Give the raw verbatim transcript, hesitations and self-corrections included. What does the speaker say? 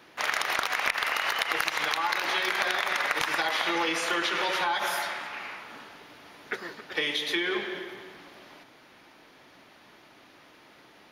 This is not a JPEG. This is actually searchable text. Page two.